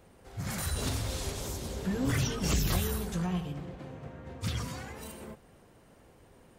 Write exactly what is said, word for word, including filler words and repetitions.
Blue team slain the dragon.